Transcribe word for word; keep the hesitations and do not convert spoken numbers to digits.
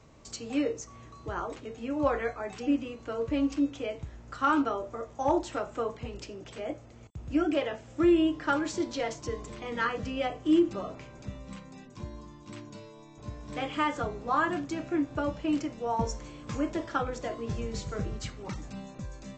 to use? Well, if you order our D V D Faux Painting Kit Combo or Ultra Faux Painting Kit, you'll get a free color suggestions and idea ebook that has a lot of different faux painted walls with the colors that we use for each one.